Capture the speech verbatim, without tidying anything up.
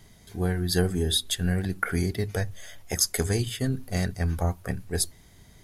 These were reservoirs generally created by excavation and embankment respectively.